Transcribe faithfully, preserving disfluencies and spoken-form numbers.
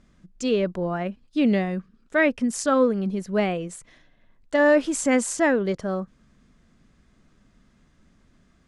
Dear boy, you know, very consoling in his ways, though he says so little.